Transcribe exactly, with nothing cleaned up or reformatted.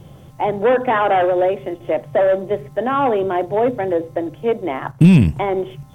and work out our relationship. So in this finale, my boyfriend has been kidnapped, mm. and